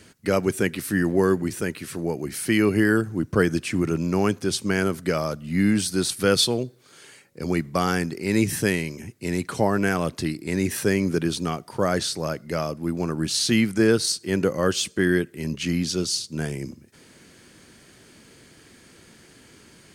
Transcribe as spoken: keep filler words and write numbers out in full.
God, we thank you for your word. We thank you for what we feel here. We pray that you would anoint this man of God, use this vessel, and we bind anything, any carnality, anything that is not Christ-like, God. We want to receive this into our spirit in Jesus' name.